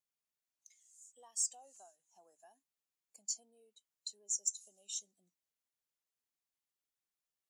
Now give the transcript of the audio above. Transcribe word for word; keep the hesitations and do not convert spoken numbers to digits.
Lastovo, however, continued to resist Venetian